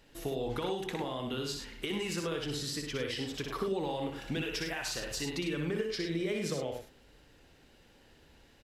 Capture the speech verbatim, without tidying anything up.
for Gold commanders in these emergency situations to call on military assets. Indeed, a military liaison officer